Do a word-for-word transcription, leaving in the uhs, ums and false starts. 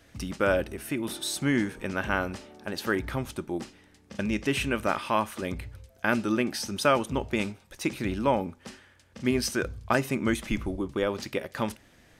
the bird. It feels smooth in the hand and it's very comfortable. And the addition of that half link and the links themselves not being particularly long means that I think most people would be able to get a comfortable